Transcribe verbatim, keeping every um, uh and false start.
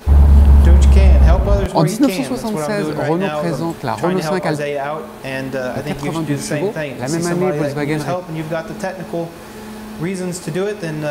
En mille neuf cent soixante-seize, Renault présente la Renault cinq Alpine de quatre-vingt-douze chevaux. La même année, Volkswagen